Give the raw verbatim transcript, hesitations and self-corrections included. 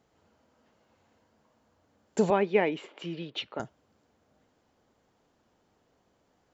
Твоя истеричка.